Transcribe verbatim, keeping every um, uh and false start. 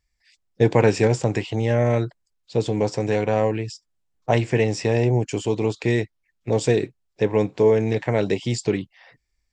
Me parece bastante genial, o sea, son bastante agradables, a diferencia de muchos otros que, no sé, de pronto en el canal de History.